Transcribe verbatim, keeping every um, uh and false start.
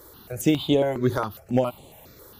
And see here we have more